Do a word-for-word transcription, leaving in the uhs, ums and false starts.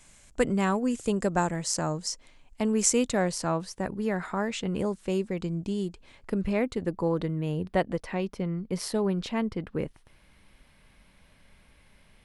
But now we think about ourselves, and we say to ourselves that we are harsh and ill-favored indeed compared to the golden maid that the Titan is so enchanted with.